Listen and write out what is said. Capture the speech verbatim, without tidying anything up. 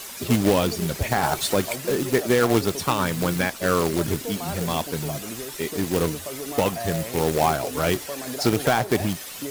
he was in the past. Like, th there was a time when that error would have eaten him up and it, it would have bugged him for a while, right? So the fact that he